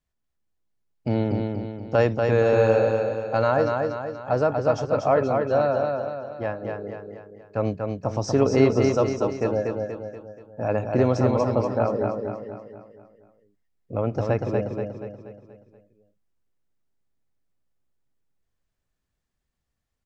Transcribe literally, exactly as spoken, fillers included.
امم طيب آه، انا عايز عايز اعرف بتاع شاطر ايرلاند ده، يعني كان كان تفاصيله ايه بالظبط وكده؟ يعني احكي لي مثلا ملخص بتاعه ايه لو انت فاكر يعني.